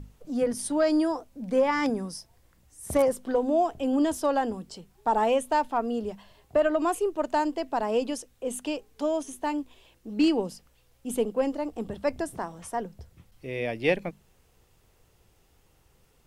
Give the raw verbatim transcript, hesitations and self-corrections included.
y el sueño de años se desplomó en una sola noche para esta familia. Pero lo más importante para ellos es que todos están vivos y se encuentran en perfecto estado de salud. Eh, ayer